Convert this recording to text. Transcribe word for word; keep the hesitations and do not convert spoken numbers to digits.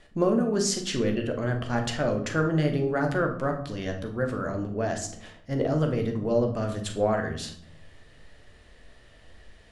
Mona was situated on a plateau terminating rather abruptly at the river on the west and elevated well above its waters.